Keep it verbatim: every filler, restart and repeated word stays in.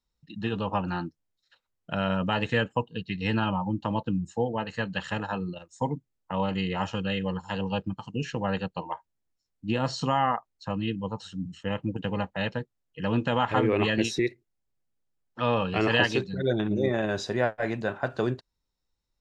دي اضافه من عندك. آه بعد كده تحط تدهنها معجون طماطم من فوق، وبعد كده تدخلها الفرن حوالي عشر دقايق ولا حاجه لغايه ما تاخد وش، وبعد كده تطلعها. دي اسرع صينيه بطاطس بالفراخ ممكن تاكلها في حياتك، لو انت بقى ايوه، حابب انا يعني. حسيت اه هي انا سريعه حسيت جدا. فعلا ان هي سريعه جدا، حتى وانت